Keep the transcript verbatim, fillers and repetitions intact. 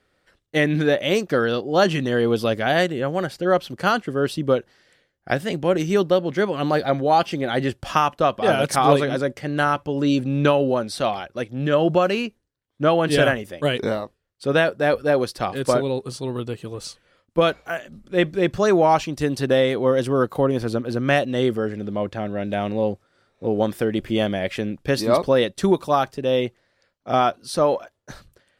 And the anchor, the Legendary, was like, I, I want to stir up some controversy, but I think Buddy Hield double dribble. I'm like, I'm watching it. I just popped up. Yeah, that's I was like, I was like, cannot believe no one saw it. Like nobody, no one yeah, said anything. Right. Yeah. So that that that was tough. It's but, a little, it's a little ridiculous. But I, they they play Washington today, or as we're recording this, as a, as a matinee version of the Motown Rundown, a little little one thirty p.m. action. Pistons yep. play at two o'clock today. Uh, so.